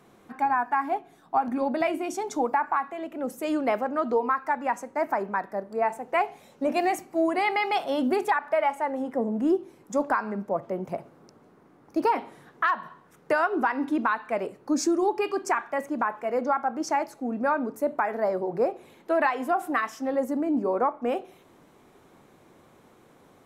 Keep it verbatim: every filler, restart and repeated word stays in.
कर आता है। और ग्लोबलाइजेशन छोटा पार्ट है, लेकिन उससे यू नेवर नो दो मार्क का भी आ सकता है, फाइव मार्क का भी आ सकता है। लेकिन इस पूरे में मैं एक भी चैप्टर ऐसा नहीं कहूँगी जो कम इम्पॉर्टेंट है, ठीक है। अब टर्म वन की बात करें, कुछ शुरू के कुछ चैप्टर्स की बात करें जो आप अभी शायद स्कूल में और मुझसे पढ़ रहे होंगे, तो rise of nationalism in Europe में